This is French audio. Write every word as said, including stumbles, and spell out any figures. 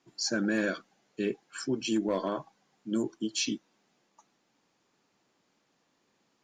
Sa mère est Fujiwara no Ichi.